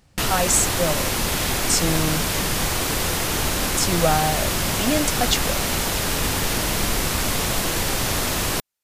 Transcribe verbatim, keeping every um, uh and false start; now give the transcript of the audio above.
high skill to to uh, be in touch with.